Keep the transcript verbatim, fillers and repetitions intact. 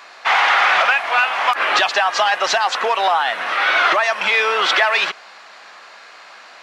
Just outside the south quarter line, Graham Hughes, Gary